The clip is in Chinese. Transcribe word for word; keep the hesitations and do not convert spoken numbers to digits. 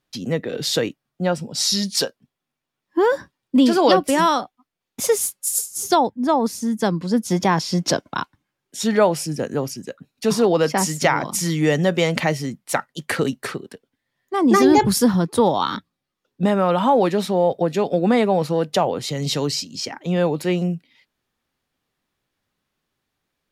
洗那个水，那叫什么湿疹？嗯，你就是我要不要是肉肉湿疹，不是指甲湿疹吧？是肉湿疹，肉湿疹就是我的指甲指缘那边开始长一颗一颗的。那你是不是不适合做啊？没有没有，然后我就说，我就我妹也跟我说，叫我先休息一下，因为我最近